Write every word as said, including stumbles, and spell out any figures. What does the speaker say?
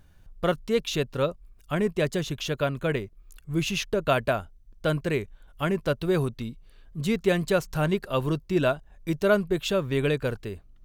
प्रत्येक क्षेत्र आणि त्याच्या शिक्षकांकडे विशिष्ट काटा, तंत्रे आणि तत्त्वे होती, जी त्यांच्या स्थानिक आवृत्तीला इतरांपेक्षा वेगळे करते.